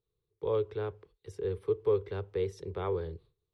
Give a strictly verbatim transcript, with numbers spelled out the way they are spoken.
Ball Club is a football club based in Barwon.